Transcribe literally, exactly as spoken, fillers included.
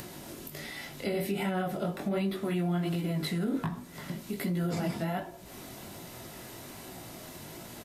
If you have a point where you want to get into, you can do it like that.